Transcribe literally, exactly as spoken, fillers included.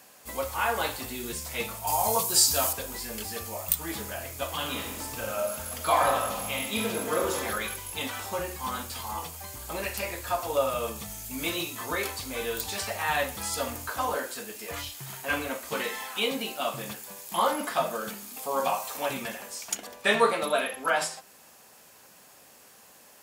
What I like to do is take all of the stuff that was in the Ziploc freezer bag, the onions, the garlic, and even the rosemary, and put it on top. I'm going to take a couple of mini grape tomatoes just to add some color to the dish, and I'm going to put it in the oven, uncovered, for about twenty minutes. Then we're going to let it rest